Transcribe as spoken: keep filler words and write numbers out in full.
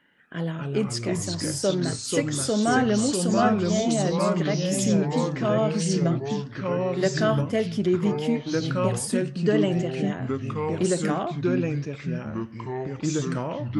Alors, Alors éducation somatique, soma, le mot soma vient du grec qui signifie corps vivant, le corps tel qu'il est vécu et perçu de l'intérieur. Et le corps, de l'intérieur. Et le corps